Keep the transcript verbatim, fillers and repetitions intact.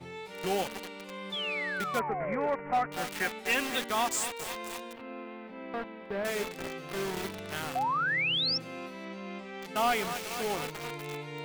joy. Because of your partnership in the gospel. Today, now. I am sure